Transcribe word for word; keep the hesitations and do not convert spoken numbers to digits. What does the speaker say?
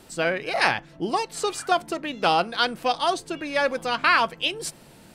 So, yeah, lots of stuff to be done, and for us to be able to have instant